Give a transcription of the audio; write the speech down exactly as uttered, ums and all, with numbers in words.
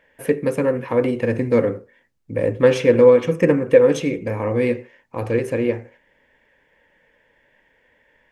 لفت مثلا حوالي تلاتين درجة، بقت ماشية اللي هو شفت لما بتبقى ماشي بالعربية على طريق سريع.